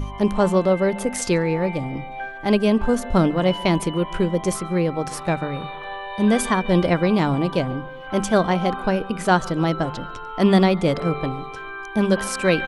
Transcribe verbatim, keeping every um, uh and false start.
and puzzled over its exterior again, and again postponed what I fancied would prove a disagreeable discovery. And this happened every now and again, until I had quite exhausted my budget, and then I did open it, and looked straight